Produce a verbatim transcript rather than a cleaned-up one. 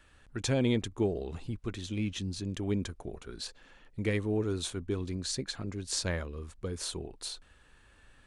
Returning into Gaul, he put his legions into winter quarters, and gave orders for building six hundred sail of both sorts.